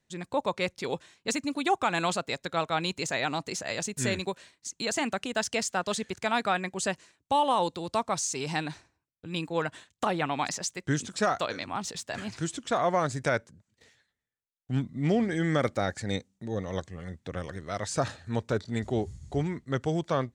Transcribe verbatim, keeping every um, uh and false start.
sinne koko ketjuun. Ja sitten niinku jokainen osa, tietty, alkaa nitisee ja natisee. Ja, sit mm. se ei niinku, ja sen takia tässä kestää tosi pitkän aikaa ennen kuin se palautuu takaisin siihen niin kuin taianomaisesti sä, toimimaan systeemiin. Pystytkö sä avaan sitä, että mun ymmärtääkseni, voin olla kyllä nyt todellakin väärässä, mutta että niin kuin, kun me puhutaan